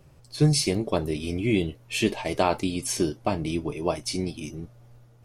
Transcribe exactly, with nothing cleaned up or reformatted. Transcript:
尊贤馆的营运是台大第一次办理委外经营